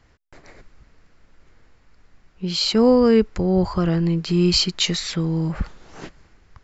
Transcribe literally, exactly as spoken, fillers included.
веселые похороны десять часов